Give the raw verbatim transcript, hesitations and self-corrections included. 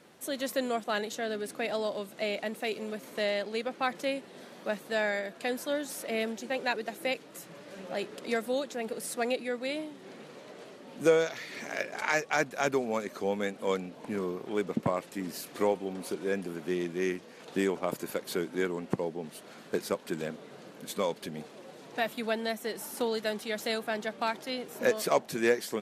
Just in North Lanarkshire there was quite a lot of uh, infighting with the Labour Party, with their councillors. Um, do you think that would affect like your vote? Do you think it would swing it your way? The, I, I, I don't want to comment on you know Labour Party's problems. At the end of the day, they, they'll have to fix out their own problems. It's up to them. It's not up to me. But if you win this, it's solely down to yourself and your party? It's, not... it's up to the excellent